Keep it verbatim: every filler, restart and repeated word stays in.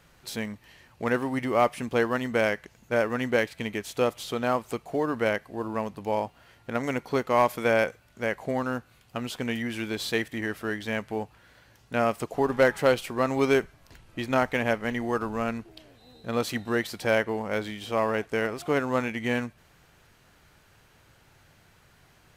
whenever we do option play running back, that running back's going to get stuffed. So now if the quarterback were to run with the ball, and I'm going to click off of that, that corner, I'm just going to use this safety here, for example. Now if the quarterback tries to run with it, he's not going to have anywhere to run unless he breaks the tackle, as you saw right there. Let's go ahead and run it again.